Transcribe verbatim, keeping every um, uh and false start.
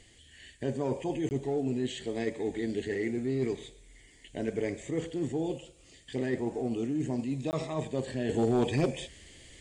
hetwelk tot u gekomen is, gelijk ook in de gehele wereld. En het brengt vruchten voort, gelijk ook onder u van die dag af dat gij gehoord hebt,